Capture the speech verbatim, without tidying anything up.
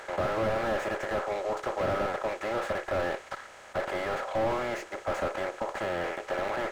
Bueno, déjame decirte que es un gusto poder hablar contigo acerca de aquellos hobbies y pasatiempos que tenemos en